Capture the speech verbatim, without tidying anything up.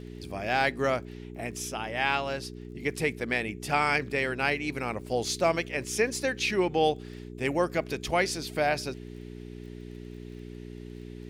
It's Viagra and Cialis. You can take them anytime, day or night, even on a full stomach. And since they're chewable, they work up to twice as fast as